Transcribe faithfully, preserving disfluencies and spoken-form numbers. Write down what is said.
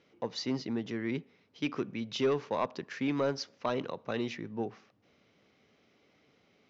obscene imagery, he could be jailed for up to three months, fined, or punished with both.